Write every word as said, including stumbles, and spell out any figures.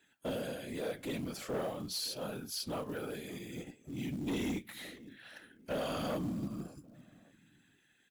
Uh, yeah, Game of Thrones. Uh, it's not really unique. Um,